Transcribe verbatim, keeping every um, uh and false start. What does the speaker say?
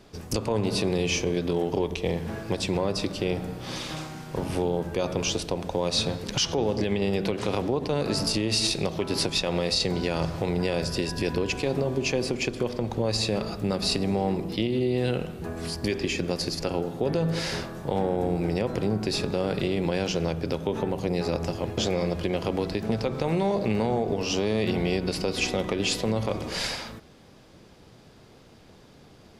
Дополнительно еще веду уроки математики в пятом-шестом классе. Школа для меня не только работа, здесь находится вся моя семья. У меня здесь две дочки, одна обучается в четвертом классе, одна в седьмом. И с две тысячи двадцать второго года у меня принята сюда и моя жена педагогом-организатором. Жена, например, работает не так давно, но уже имеет достаточное количество наград.